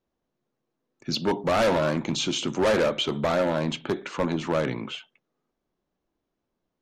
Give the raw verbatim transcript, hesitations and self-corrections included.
His book Byline consists of write-ups of bylines picked from his writings.